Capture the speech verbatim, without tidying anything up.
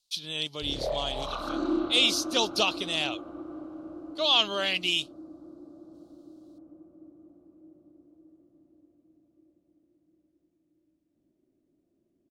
in anybody's mind who the fuck. And he's still ducking out. Go on, Randy.